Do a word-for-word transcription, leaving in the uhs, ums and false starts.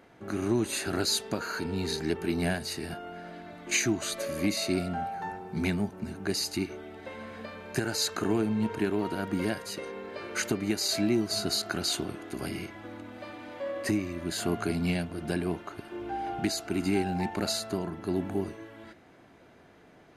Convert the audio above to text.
Грудь распахнись для принятия чувств весенних, минутных гостей. Ты раскрой мне, природа, объятия, чтоб я слился с красою твоей. Ты, высокое небо, далекое, беспредельный простор голубой,